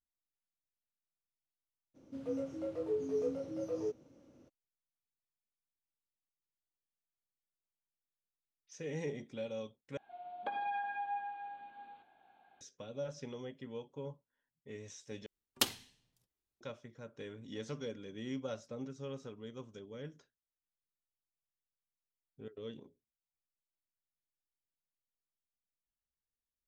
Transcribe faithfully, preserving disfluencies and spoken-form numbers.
Sí, claro. Espada, si no me equivoco. Este, yo nunca, fíjate, y eso que le di bastantes horas al Breath of the Wild. Pero oye,